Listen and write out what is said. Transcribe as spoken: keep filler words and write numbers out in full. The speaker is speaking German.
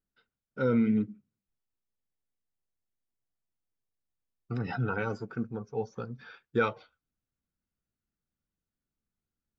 Ähm, ja, naja, so könnte man es auch sagen. Ja,